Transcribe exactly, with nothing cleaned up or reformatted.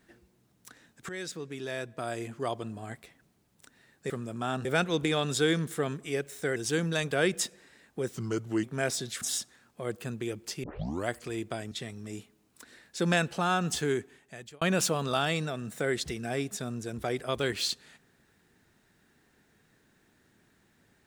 The praise will be led by Rob and Mark from the Man. The event will be on Zoom from eight thirty. The Zoom linked out with the midweek message, or it can be obtained directly by Jing Me. So men, plan to uh, join us online on Thursday night and invite others